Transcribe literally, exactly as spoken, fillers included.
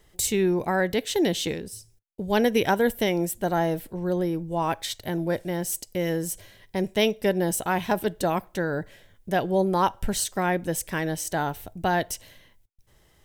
to our addiction issues. One of the other things that I've really watched and witnessed is, and thank goodness I have a doctor that will not prescribe this kind of stuff, but